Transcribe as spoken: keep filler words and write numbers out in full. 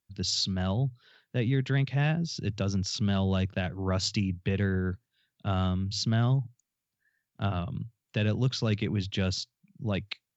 the smell that your drink has. It doesn't smell like that rusty, bitter um, smell. Um, that it looks like it was just like